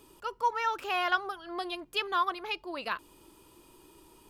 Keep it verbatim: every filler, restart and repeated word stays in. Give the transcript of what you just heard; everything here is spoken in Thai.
ก็กูไม่โอเคแล้วมึงมึงยังจิ้มน้องคนนี้ไม่ให้กูอีกอะ